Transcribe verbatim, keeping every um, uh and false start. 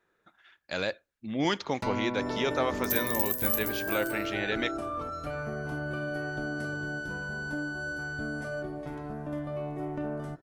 Ela é muito concorrida. Aqui eu tava fazendo, tentei vestibular para engenharia mecânica.